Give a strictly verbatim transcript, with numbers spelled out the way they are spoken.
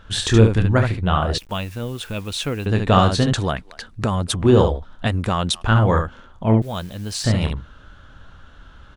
to have been recognized by those who have asserted that God's intellect, God's will, and God's power are one and the same.